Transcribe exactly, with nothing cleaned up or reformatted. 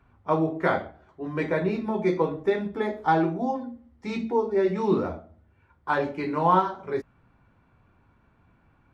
a buscar un mecanismo que contemple algún tipo de ayuda al que no ha recibido